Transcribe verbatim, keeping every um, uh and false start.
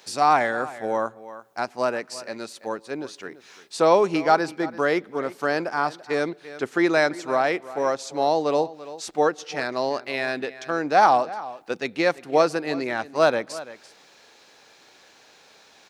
desire for athletics and the sports industry. So he got his big break when a friend asked him to freelance write for a small little sports channel, and it turned out that the gift wasn't in the athletics.